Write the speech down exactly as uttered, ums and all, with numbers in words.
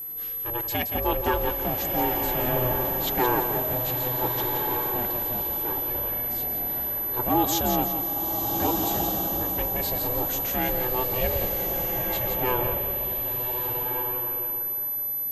And I take you on down the crossroad to Scarborough, which is approximately forty-five miles. I've also got to, I think this is the most true on the Emperor, which is now